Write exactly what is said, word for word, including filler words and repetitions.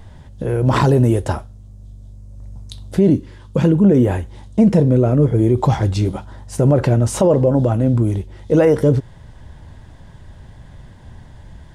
ma xalinaya taa fiiri waxa lagu leeyahay Inter Milan wuxuu yiri koox ajiiba isla markaana sabar baan u baahnayn buu yiri ilaa ay qayb